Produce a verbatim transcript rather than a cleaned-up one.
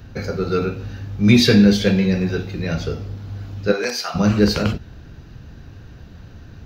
एखादो जर मिसअंडरस्टँडिंग आनी जर कितें आसत जाल्यार सामंजसान